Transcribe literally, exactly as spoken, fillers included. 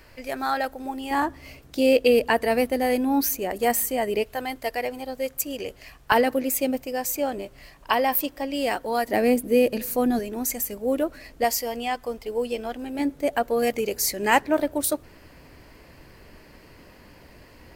El llamado a la comunidad que eh, a través de la denuncia, ya sea directamente a Carabineros de Chile, a la Policía de Investigaciones, a la Fiscalía o a través del Fono Denuncia Seguro, la ciudadanía contribuye enormemente a poder direccionar los recursos